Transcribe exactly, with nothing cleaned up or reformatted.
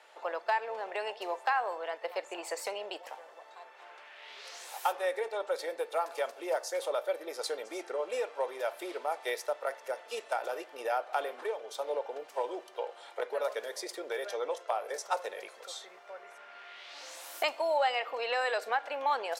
colocarle un embrión equivocado durante fertilización in vitro. Ante decreto del presidente Trump que amplía acceso a la fertilización in vitro, Líder Provida afirma que esta práctica quita la dignidad al embrión usándolo como un producto. Recuerda que no existe un derecho de los padres a tener hijos. En Cuba, en el jubileo de los matrimonios,